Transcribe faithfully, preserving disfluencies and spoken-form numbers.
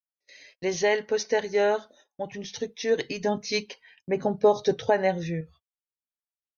Les ailes postérieures ont une structure identique mais comportent trois nervures.